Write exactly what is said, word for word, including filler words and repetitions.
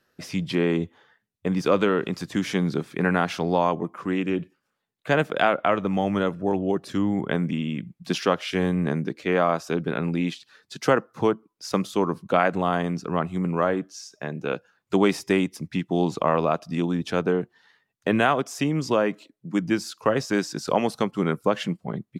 I C J, and these other institutions of international law were created kind of out, out of the moment of World War Two and the destruction and the chaos that had been unleashed to try to put some sort of guidelines around human rights and uh, the way states and peoples are allowed to deal with each other. And now it seems like with this crisis, it's almost come to an inflection point,